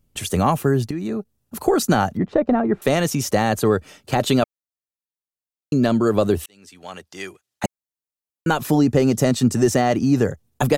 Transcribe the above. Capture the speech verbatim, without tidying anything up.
Interesting offers, do you? Of course not. You're checking out your fantasy stats or catching up on a number of other things you want to do. I'm not fully paying attention to this ad either. I've got